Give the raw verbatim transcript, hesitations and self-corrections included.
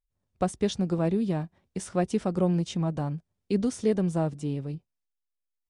Поспешно говорю я и, схватив огромный чемодан, иду следом за Авдеевой.